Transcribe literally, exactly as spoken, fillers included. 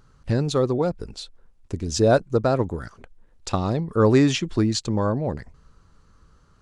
Hens are the weapons, the Gazette the battleground. Time, early as you please tomorrow morning.